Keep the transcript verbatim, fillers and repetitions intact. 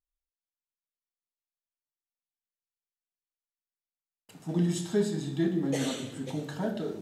Pour illustrer ces idées d'une manière un peu plus concrète,